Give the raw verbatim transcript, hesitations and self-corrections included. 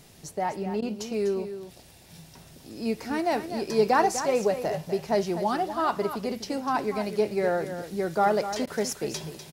is that you need to, you kind of, you, you got to stay with it because you want it hot, but if you get it too hot, you're going to get your, your garlic too crispy.